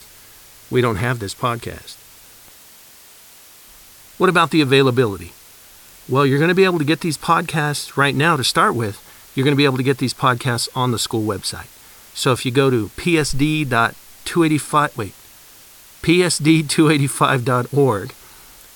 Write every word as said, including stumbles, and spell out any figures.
we don't have this podcast. What about the availability? Well, you're going to be able to get these podcasts right now to start with. You're going to be able to get these podcasts on the school website. So if you go to p s d dot two eighty-five, wait, p s d two eighty-five dot org,